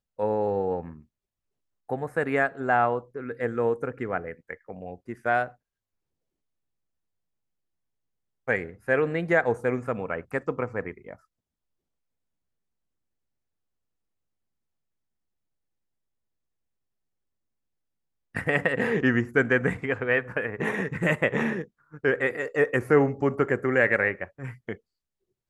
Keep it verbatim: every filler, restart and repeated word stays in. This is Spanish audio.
¿O cómo sería la, ot- el otro equivalente? Como quizá, sí, ser un ninja o ser un samurái. ¿Qué tú preferirías? Y visto en negro, ese es un punto que tú le agregas.